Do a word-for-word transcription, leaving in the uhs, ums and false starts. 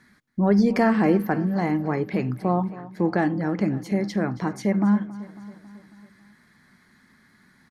我依家喺粉嶺惠平坊，附近有停車場泊車嗎